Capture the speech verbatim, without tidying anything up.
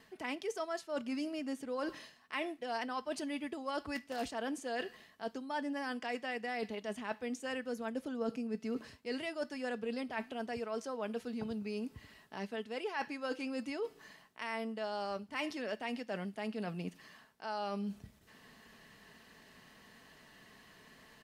Thank you so much for giving me this role and uh, an opportunity to work with uh, Sharan sir. Tumba dinda naan kaita ide. It, it has happened, sir. It was wonderful working with you. Elrige gottu you are a brilliant actor anta. You are also a wonderful human being. I felt very happy working with you. And uh, thank you, thank you, Tarun. Thank you, Navneet. Um,